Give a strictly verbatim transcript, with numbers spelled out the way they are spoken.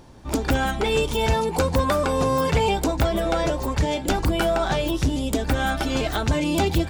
Dai kiran ku kuma bude kwakwalwar ku kada ku yi aiki da ka ke amarya ki